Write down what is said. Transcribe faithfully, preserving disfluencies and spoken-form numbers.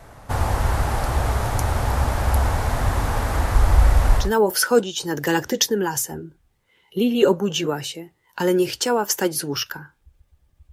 Zaczynało wschodzić nad galaktycznym lasem. Lili obudziła się, ale nie chciała wstać z łóżka.